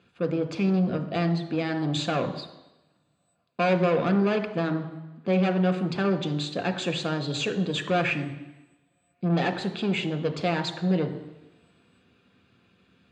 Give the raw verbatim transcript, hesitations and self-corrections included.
for the attaining of ends beyond themselves. Although, unlike them, they have enough intelligence to exercise a certain discretion in the execution of the task committed.